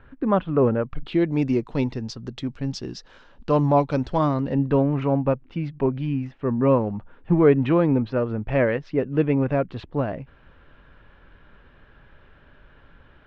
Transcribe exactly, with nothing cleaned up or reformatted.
the Matalona procured me the acquaintance of the two princes, Don Marc Antoine and Don Jean-Baptiste Borghese from Rome, who were enjoying themselves in Paris, yet living without display.